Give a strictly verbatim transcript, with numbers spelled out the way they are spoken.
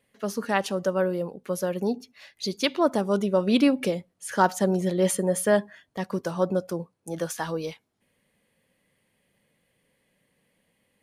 Poslucháčov dovolujem upozorniť, že teplota vody vo výrivke s chlapcami z el es en es takúto hodnotu nedosahuje.